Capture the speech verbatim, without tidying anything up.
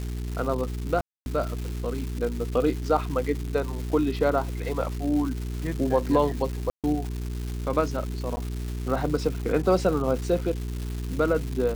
انا بتبهدل بقى في الطريق لان الطريق زحمه جدا وكل شارع هتلاقيه مقفول جدا وبتلخبط وبتوه، فبزهق بصراحه. انا بحب اسافر كده. انت مثلا لو هتسافر بلد